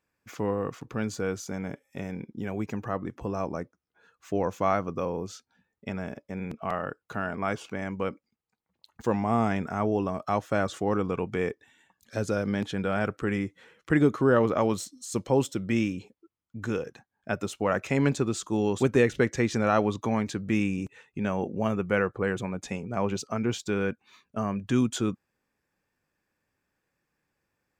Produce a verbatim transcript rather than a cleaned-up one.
for for Princess, and and you know we can probably pull out like four or five of those in a in our current lifespan. But for mine, I will uh, I'll fast forward a little bit. As I mentioned, I had a pretty pretty good career. I was I was supposed to be good at the sport. I came into the school with the expectation that I was going to be, you know, one of the better players on the team. That was just understood um, due to